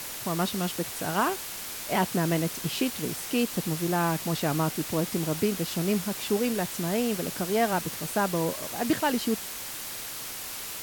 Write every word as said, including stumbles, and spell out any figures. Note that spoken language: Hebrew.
ממש ממש בקצרה. את מאמנת אישית ועסקית, את מובילה, כמו שאמרתי, פרויקטים רבים ושונים הקשורים לעצמאים ולקריירה בכפר סבא, בכלל אישיות